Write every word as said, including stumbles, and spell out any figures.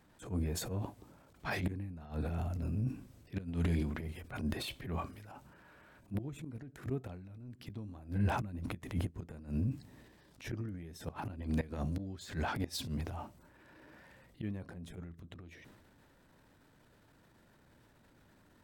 속에서 발견해 나아가는 이런 노력이 우리에게 반드시 필요합니다. 무엇인가를 들어달라는 기도만을 하나님께 드리기보다는 주를 위해서 하나님 내가 무엇을 하겠습니다. 연약한 저를 붙들어 주시옵소서.